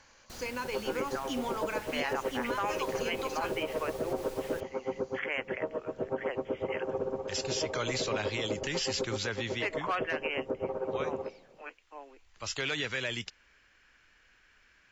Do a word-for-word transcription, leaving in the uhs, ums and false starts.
Cena de libros y monografías y más de doscientos Est-ce que c'est collé sur la réalité? C'est ce que vous avez vécu? C'est proche de la réalité. Oui. Oui. Oh, oui. Parce que là, il y avait la liquidité.